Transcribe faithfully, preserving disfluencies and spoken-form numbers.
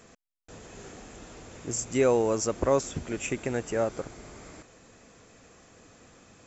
сделала запрос включи кинотеатр